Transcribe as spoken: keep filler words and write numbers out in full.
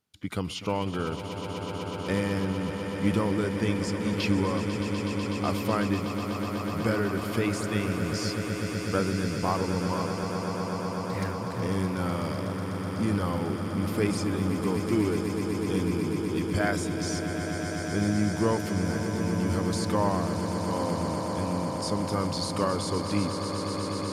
become stronger and you don't let things eat you up. I find it better to face things rather than bottle them up. Yeah, okay. And uh, you know, you face it and you go through it and it passes. And then you grow from that and you have a scar. Uh, and sometimes the scar is so deep